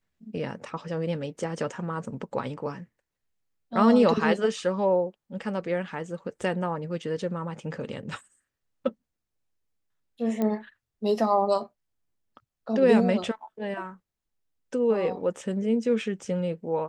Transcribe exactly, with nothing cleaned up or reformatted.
哎呀，他好像有点没家教，他妈怎么不管一管？然后你哦，对对，有孩子的时候，你看到别人孩子会在闹，你会觉得这妈妈挺可怜的。就是没招儿了，搞不对啊，定了。没招儿的呀。对，嗯我曾经就是经历过，